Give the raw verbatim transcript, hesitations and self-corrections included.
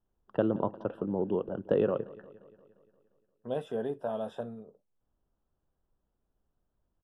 نتكلم اكتر في الموضوع ده، انت ايه رأيك؟ ماشي، يا ريت علشان